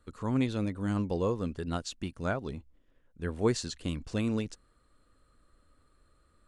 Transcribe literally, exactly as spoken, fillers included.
The cronies on the ground below them did not speak loudly. Their voices came plainly.